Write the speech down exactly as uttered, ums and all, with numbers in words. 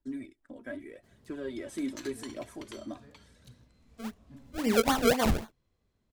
率，我感觉就是也是一种对自己要负责嘛。嗯，你的发挥很好。